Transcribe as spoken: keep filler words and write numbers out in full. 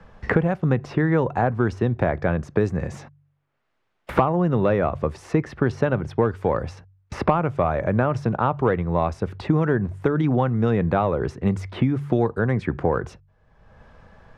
could have a material adverse impact on its business. Following the layoff of six percent of its workforce, Spotify announced an operating loss of two hundred thirty-one million dollars in its Q four earnings report.